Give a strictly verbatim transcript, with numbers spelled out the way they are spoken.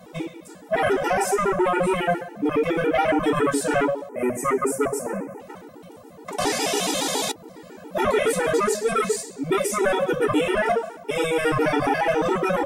And that's the one here. We'll give it about a minute or so and see what this looks like. Okay, so I just finished mixing up the banana and I added a little bit of